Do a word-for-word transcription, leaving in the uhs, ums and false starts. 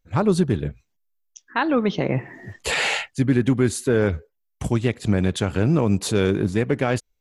Hallo Sibylle. Hallo Michael. Sibylle, du bist äh, Projektmanagerin und äh, sehr begeistert